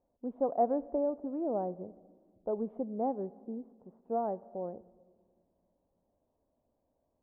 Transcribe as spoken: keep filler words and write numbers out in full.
We shall ever fail to realize it, but we should never cease to strive for it.